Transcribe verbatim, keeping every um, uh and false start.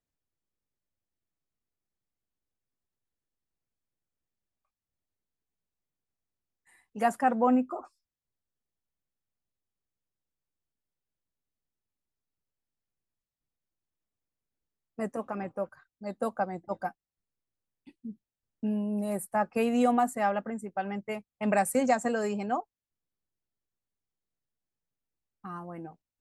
Gas carbónico. Me toca, me toca, me toca, me toca. Mm, Está, ¿qué idioma se habla principalmente en Brasil? Ya se lo dije, ¿no? Ah, bueno.